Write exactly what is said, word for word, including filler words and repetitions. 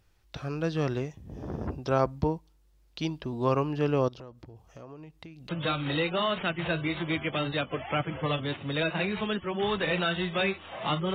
ঠান্ডা জলে দ্রাব্য কিন্তু গরম জলে অদ্রাব্য এমন একটি पंजाब मिलेगा और साथ ही साथ बी एच यू गेट के पास आपको ट्रैफिक थोड़ा व्यस्त मिलेगा। Thank you so much Pramod and आशीष भाई, आप